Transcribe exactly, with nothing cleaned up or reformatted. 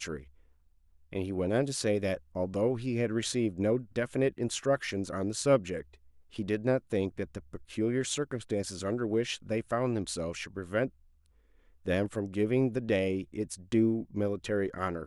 tree. And he went on to say that although he had received no definite instructions on the subject, he did not think that the peculiar circumstances under which they found themselves should prevent them from giving the day its due military honor.